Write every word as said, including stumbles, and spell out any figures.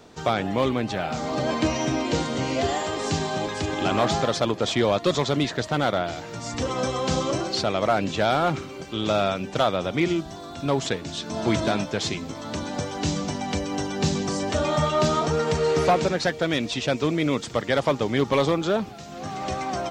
Pany, molt menjar. La nostra salutació a tots els amics que estan ara celebrant ja l'entrada de mil nou-cents vuitanta-cinc. Falten exactament seixanta-un minuts, perquè ara falta un minut per les onze.